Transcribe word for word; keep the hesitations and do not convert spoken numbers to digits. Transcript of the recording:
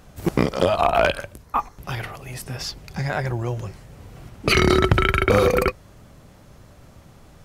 Uh, I, I gotta release this. I got, I got a real one.